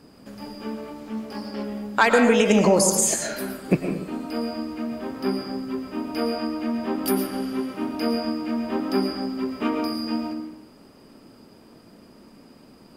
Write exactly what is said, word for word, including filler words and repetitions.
I don't believe in ghosts.